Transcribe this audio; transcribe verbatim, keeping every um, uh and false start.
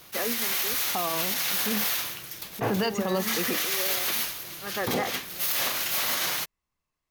أوي فهمتي؟ اه صدقتي خلصت كده. ما صدقت